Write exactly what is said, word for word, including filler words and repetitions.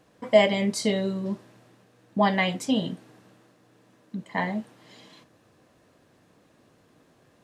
that into one nineteen. Okay.